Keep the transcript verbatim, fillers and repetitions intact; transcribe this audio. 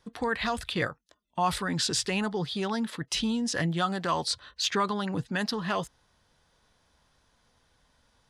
Support Healthcare, offering sustainable healing for teens and young adults struggling with mental health.